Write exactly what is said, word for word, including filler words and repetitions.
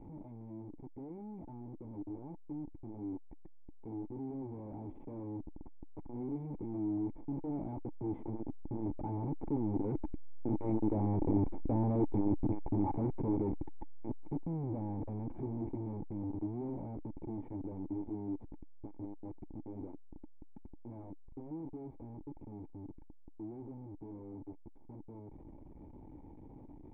today I'm going to be walking through a video where I show creating a simple application with Ionic Creator containing that is static and you can hard-code it. And taking that and actually making it a real application that uses dynamic data. Now, for this application, we're going to build just a simple